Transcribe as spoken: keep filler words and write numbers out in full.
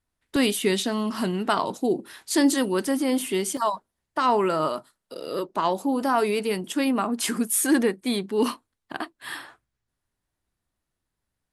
对学生很保护，甚至我这间学校到了呃保护到有一点吹毛求疵的地步。